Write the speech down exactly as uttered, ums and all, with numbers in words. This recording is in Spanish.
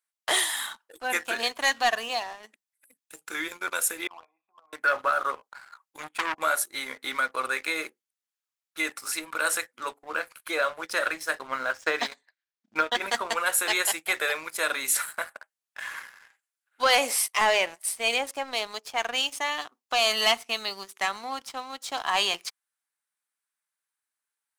¿Por qué mientras barrías? Estoy viendo una serie buenísima mientras barro, un show más, y, y me acordé que, que tú siempre haces locuras que dan mucha risa, como en la serie. ¿No tienes como una serie así que te dé mucha risa? Pues, a ver, series que me den mucha risa, pues las que me gustan mucho, mucho. Ay, el